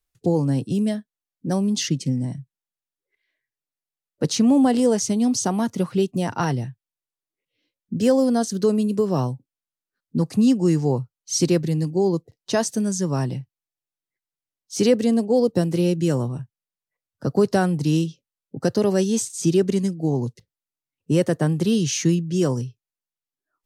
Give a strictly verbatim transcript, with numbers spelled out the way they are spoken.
полное имя на уменьшительное. Почему молилась о нем сама трехлетняя Аля? Белый у нас в доме не бывал, но книгу его «Серебряный голубь» часто называли. «Серебряный голубь» Андрея Белого. Какой-то Андрей, у которого есть серебряный голубь. И этот Андрей еще и белый.